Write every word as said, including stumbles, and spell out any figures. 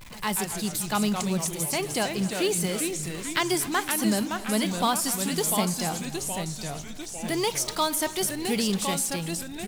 as it keeps coming towards the center increases and is maximum when it passes through the center. The next concept is pretty interesting.